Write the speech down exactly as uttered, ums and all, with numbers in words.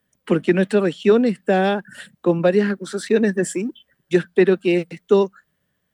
porque nuestra región está con varias acusaciones de sí. Yo espero que esto